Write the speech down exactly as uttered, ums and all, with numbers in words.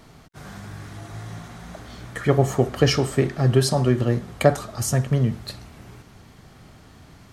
Cuire au four préchauffé à deux cents degrés quatre à cinq minutes.